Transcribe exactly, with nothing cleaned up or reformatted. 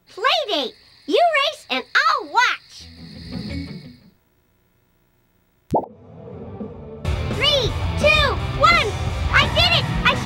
Playdate. You race and I'll watch. Three, two, one. I did it! I